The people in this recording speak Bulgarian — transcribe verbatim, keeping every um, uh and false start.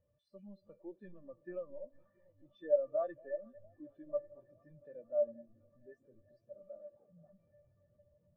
всъщност таклото им е матирано и че радарите, които имат портативните радари, двеста до триста радара,